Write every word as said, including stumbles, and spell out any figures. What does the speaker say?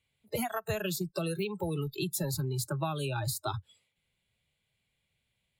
Herra Perry sitten oli rimpuillut itsensä niistä valjaista